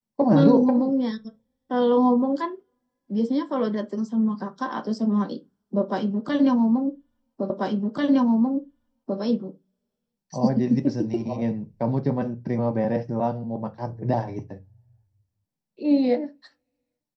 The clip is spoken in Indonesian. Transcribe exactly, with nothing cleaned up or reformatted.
Kok malu? Malu ngomongnya. Kalau ngomong kan biasanya kalau datang sama kakak atau sama i- bapak ibu kan yang ngomong bapak ibu kan yang ngomong bapak ibu. Oh, jadi dipesenin. Kamu cuman terima beres doang, mau makan, udah gitu. Iya.